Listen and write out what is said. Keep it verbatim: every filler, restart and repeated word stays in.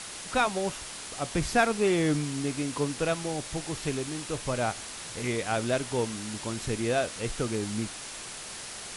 buscamos, a pesar de, de que encontramos pocos elementos para eh, hablar con, con seriedad, esto que mi